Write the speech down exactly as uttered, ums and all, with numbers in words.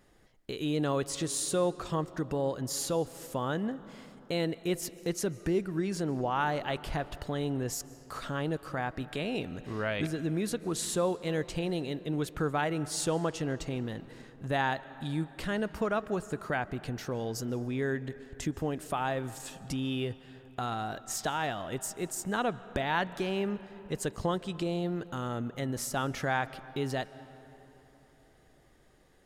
You know, it's just so comfortable and so fun. And it's it's a big reason why I kept playing this kind of crappy game. Right. The music was so entertaining and, and was providing so much entertainment that you kind of put up with the crappy controls and the weird two point five D uh, style. It's it's not a bad game. It's a clunky game, um, and the soundtrack is at